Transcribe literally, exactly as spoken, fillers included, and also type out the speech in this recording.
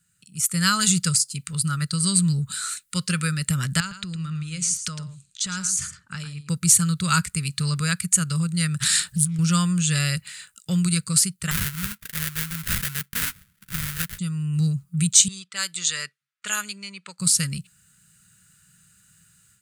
isté náležitosti, poznáme to zo zmluv. Potrebujeme tam mať dátum, miesto, čas, aj popísanú tú aktivitu, lebo ja keď sa dohodnem s mužom, že on bude kosiť trávnik, alebo idem po robotu, začnem mu vyčítať, že trávnik není pokosený.